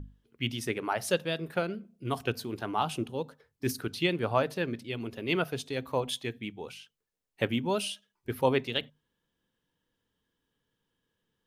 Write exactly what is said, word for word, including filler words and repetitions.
Wie diese gemeistert werden können, noch dazu unter Margendruck, diskutieren wir heute mit Ihrem Unternehmerversteher-Coach Dirk Wiebusch. Herr Wiebusch, bevor wir direkt